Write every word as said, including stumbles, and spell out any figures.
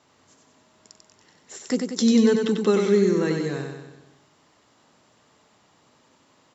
Скотина тупорылая!